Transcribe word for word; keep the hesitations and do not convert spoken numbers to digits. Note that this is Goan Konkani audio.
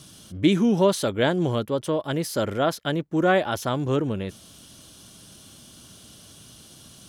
बिहू हो सगळ्यांत म्हत्वाचो आनी सर्रास आनी पुराय आसामभर मनयतात.